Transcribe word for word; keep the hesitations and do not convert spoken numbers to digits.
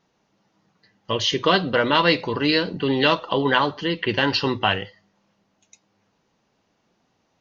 El xicot bramava i corria d'un lloc a un altre cridant son pare.